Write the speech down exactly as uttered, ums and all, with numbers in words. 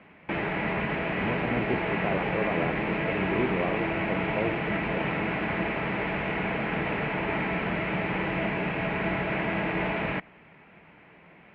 No només disputar la prova d'arc individual com fou campió.